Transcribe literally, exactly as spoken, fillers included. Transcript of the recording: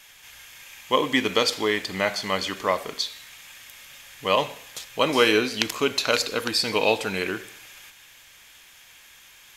What would be the best way to maximize your profits? Well, one way is you could test every single alternator